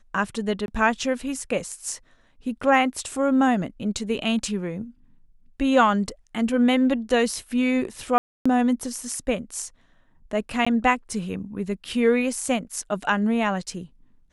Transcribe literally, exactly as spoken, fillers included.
After the departure of his guests, he glanced for a moment into the anteroom, beyond, and remembered those few throbbing moments of suspense. They came back to him with a curious sense of unreality.